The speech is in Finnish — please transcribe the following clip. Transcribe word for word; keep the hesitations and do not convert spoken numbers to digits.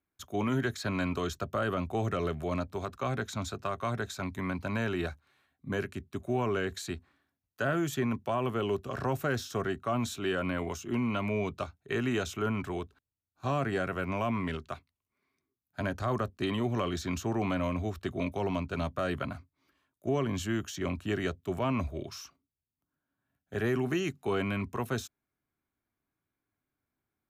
Kuun yhdeksännentoista päivän kohdalle vuonna tuhatkahdeksansataakahdeksankymmentäneljä merkitty kuolleeksi täysin palvellut professori, kanslianeuvos ynnä muuta Elias Lönnrot Haarijärven Lammilta. Hänet haudattiin juhlallisin surumenoon huhtikuun kolmantena päivänä. Kuolin syyksi on kirjattu vanhuus. Reilu viikko ennen professori